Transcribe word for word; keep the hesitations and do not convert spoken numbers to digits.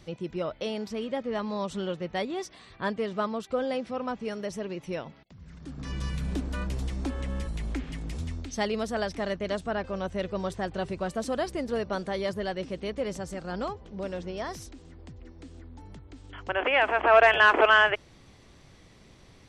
municipio. Enseguida te damos los detalles. Antes vamos con la información de servicio. Salimos a las carreteras para conocer cómo está el tráfico a estas horas. Dentro de pantallas de la D G T, Teresa Serrano, buenos días. Buenos días, hasta ahora en la zona de...